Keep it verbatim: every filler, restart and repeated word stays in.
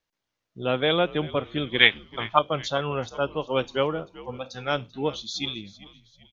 L'Adela té un perfil grec, em fa pensar en una estàtua que vaig veure quan vaig anar amb tu a Sicília.